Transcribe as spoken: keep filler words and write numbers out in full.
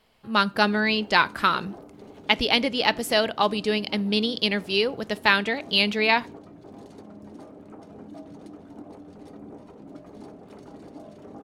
montgomery dot com. At the end of the episode, I'll be doing a mini interview with the founder, Andrea.